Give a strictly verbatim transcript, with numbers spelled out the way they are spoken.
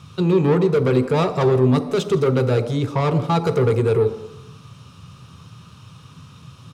ಅದನ್ನು ನೋಡಿದ ಬಳಿಕ ಅವರು ಮತ್ತಷ್ಟು ದೊಡ್ಡದಾಗಿ ಹಾರ್ನ್ ಹಾಕತೊಡಗಿದರು.